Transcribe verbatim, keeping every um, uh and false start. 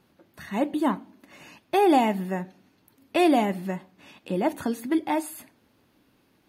Très bien. Élève. Élève. Élève تخلص بالاس.